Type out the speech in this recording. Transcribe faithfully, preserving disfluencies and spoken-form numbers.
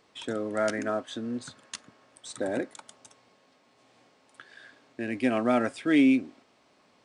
show routing options static. And again on router three,